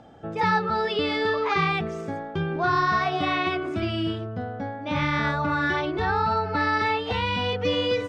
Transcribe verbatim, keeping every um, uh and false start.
W, X, Y, and Z. Now I know my A B